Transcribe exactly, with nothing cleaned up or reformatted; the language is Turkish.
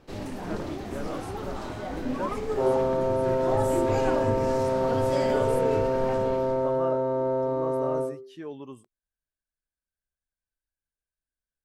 Daha oluruz.